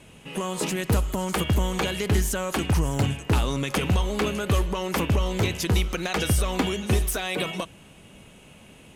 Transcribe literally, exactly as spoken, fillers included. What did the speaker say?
Ground straight up pound for pound, girl, you deserve the crown. I'll make you moan when we go round for round, get you deep in the zone with the tiger.